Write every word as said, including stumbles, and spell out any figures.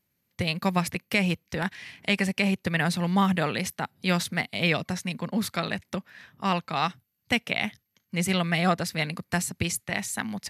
kovasti kehittyä, eikä se kehittyminen olisi ollut mahdollista, jos me ei oltaisi niin kuin uskallettu alkaa tekee. Niin silloin me ei oltaisi vielä niin kuin tässä pisteessä, mutta